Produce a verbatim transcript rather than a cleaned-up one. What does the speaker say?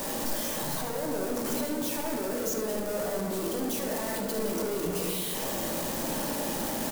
However, Ken Charter is a member of the Inter-Academic League.